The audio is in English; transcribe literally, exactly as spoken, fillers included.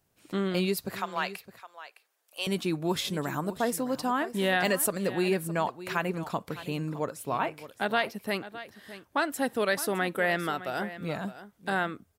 mm. and you just become mm. like just become like energy whooshing energy around the place all the time. Yeah, and it's something that yeah, we have not we can't even comprehend what it's like. What it's I'd like, like to think. I'd like to think. Once I thought I saw my grandmother. Yeah. Um.